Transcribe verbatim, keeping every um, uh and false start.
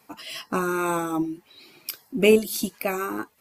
a Bélgica,